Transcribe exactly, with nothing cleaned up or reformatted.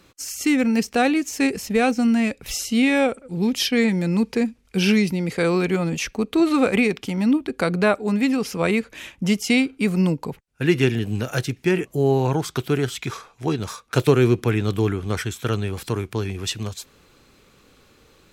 С северной столицей связаны все лучшие минуты жизни Михаила Ларионовича Кутузова, редкие минуты, когда он видел своих детей и внуков. Лидия Леонидовна, а теперь о русско-турецких войнах, которые выпали на долю нашей страны во второй половине восемнадцатого.